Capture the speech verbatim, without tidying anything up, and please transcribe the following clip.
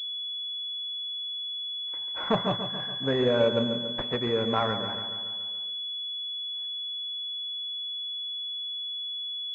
the, uh, the Tibia Mariner.